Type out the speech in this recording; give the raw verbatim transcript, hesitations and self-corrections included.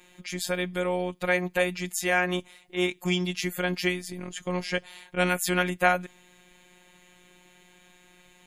ci sarebbero trenta egiziani e quindici francesi, non si conosce la nazionalità